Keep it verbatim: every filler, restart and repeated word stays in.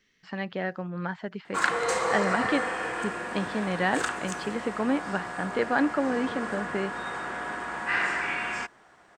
persona queda como más satisfecha. Además que si- en general en Chile se come bastante pan, como dije, entonces